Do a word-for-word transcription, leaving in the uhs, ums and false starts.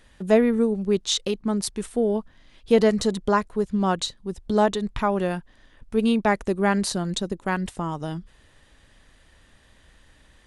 the very room which, eight months before, he had entered black with mud, with blood and powder, bringing back the grandson to the grandfather.